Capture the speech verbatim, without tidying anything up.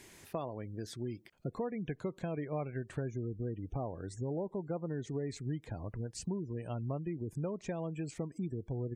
following this week. According to Cook County Auditor Treasurer Brady Powers, the local governor's race recount went smoothly on Monday with no challenges from either political